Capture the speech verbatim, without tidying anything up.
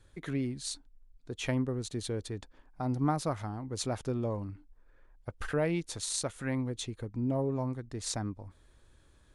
degrees, the chamber was deserted, and Mazarin was left alone, a prey to suffering which he could no longer dissemble.